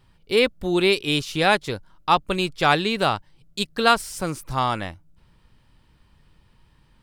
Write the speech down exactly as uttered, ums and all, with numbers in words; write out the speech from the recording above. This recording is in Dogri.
एह् पूरे एशिया च अपनी चाल्ली दा इक्कला संस्थान ऐ।